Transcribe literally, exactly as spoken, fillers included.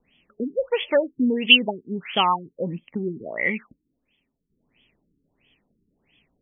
Is this the first movie that you saw in theaters?